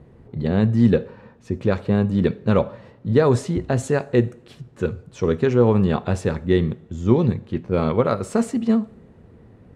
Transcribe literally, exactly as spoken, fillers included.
Il y a un deal, c'est clair qu'il y a un deal. Alors, il y a aussi Acer EdKit, sur lequel je vais revenir. Acer Game Zone, qui est un... Voilà, ça c'est bien.